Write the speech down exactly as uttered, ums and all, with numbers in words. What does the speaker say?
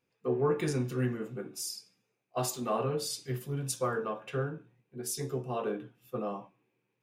The work is in three movements: ostinatos, a flute-inspired nocturne, and a syncopated finale.